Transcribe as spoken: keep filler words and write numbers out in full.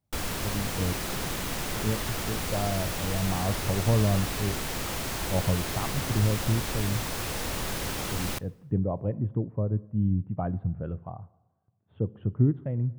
Fordi at det her projekt, der er jeg meget tovholderen til at holde sammen på det her kødetræne. Fordi at dem, der oprindeligt stod for det, de, de var ligesom faldet fra. Så, så kødetræning,